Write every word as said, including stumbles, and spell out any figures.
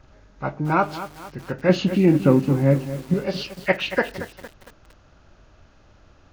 but not the capacity and total head you expected.